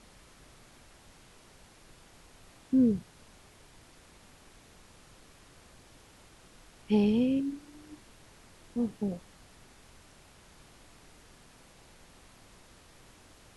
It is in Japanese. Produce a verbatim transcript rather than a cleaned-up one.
うん。へえ。ほうほう。